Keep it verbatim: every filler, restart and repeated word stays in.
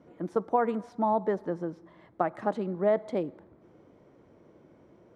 in supporting small businesses by cutting red tape.